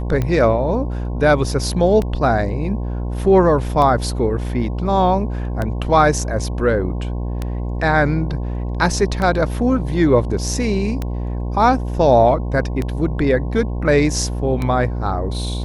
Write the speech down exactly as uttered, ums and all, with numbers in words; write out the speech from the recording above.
a hill. There was a small plain, four or five score feet long and twice as broad. And as it had a full view of the sea, I thought that it would be a good place for my house.